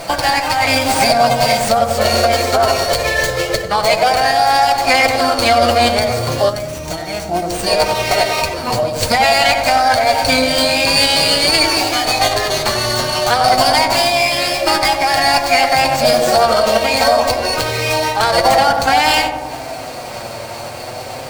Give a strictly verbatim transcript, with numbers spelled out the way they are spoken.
Otra caricia, un beso, un beso. No dejará que tú me olvides, pues estaré por siempre muy cerca de ti. Algo de mí no dejará que me eches solo conmigo. Algo de